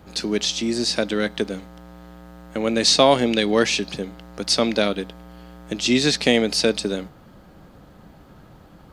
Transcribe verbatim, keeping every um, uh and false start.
to which Jesus had directed them. And when they saw him, they worshipped him, but some doubted. And Jesus came and said to them,